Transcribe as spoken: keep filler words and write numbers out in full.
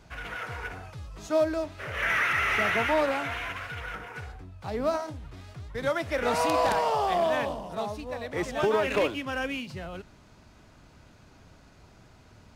Solo. Se acomoda. Ahí va. Pero ves que Rosita, ¡oh! Hernán, Rosita le mete es la puro mano. Alcohol. Ricky Maravilla.